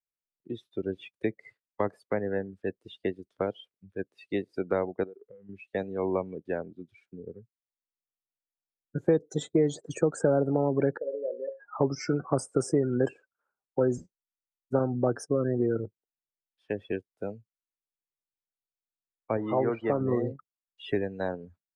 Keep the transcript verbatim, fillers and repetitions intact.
Üst tura çıktık. Bugs Bunny ve Müfettiş Gadget var. Müfettiş Gadget'e daha bu kadar övmüşken yollanmayacağımızı düşünüyorum. Müfettiş Gadget'ı çok severdim ama buraya kadar geldi. Havuç'un hastasıyımdır. O yüzden Bugs Bunny diyorum. Şaşırttın. Ayı Yogi mi? Şirinler mi?